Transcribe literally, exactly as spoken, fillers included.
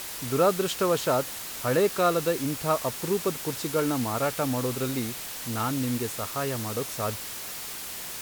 ದುರದೃಷ್ಟವಶಾತ್ ಹಳೇ ಕಾಲದ ಇಂಥ ಅಪ್ರೂಪದ್ ಕುರ್ಚಿಗಳ್ನ ಮಾರಾಟ ಮಾಡೋದ್ರಲ್ಲಿ ನಾನ್ ನಿಮ್ಗೆ ಸಹಾಯ ಮಾಡೋಕ್ ಸಾಧ್ಯ